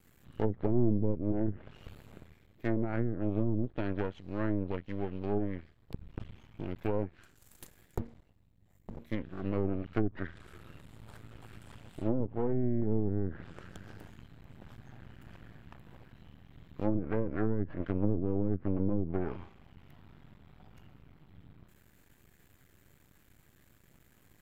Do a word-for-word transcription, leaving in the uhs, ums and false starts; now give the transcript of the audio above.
Broke the on button there. Came out here and zoom. This thing got some range like you wouldn't believe. Okay. Keep the remote in the picture. Look way over here. Going that direction, come a little away from the mobile.